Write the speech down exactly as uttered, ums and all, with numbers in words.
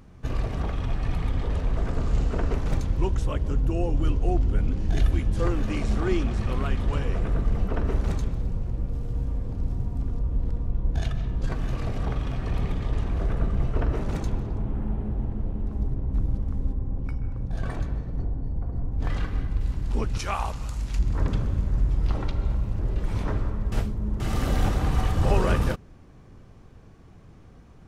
Looks like the door will open if we turn these rings the right way. Good job. All right now.